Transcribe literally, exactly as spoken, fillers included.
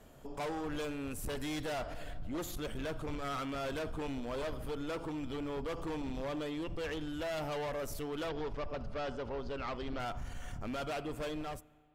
قولا سديدا يصلح لكم أعمالكم ويغفر لكم ذنوبكم ومن يطع الله ورسوله فقد فاز فوزا عظيما. أما بعد فإن